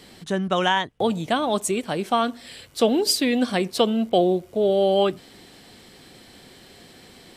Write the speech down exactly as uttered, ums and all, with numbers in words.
進步啦！我而家我自己睇返，總算係進步過。